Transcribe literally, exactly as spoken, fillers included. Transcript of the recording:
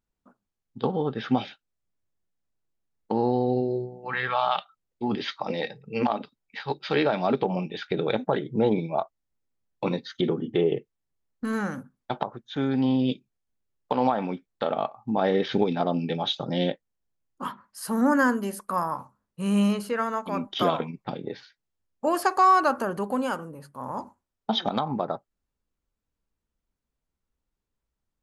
どうですまあ、それは、どうですかね。まあ、そ、それ以外もあると思うんですけど、やっぱりメインは骨付き鳥で、うん。やっぱ普通に、この前も行ったら、前すごい並んでましたね。あ、そうなんですか。ええ、知らなか人気あるった。みたいです。大阪だったらどこにあるんですか？確か難波だっ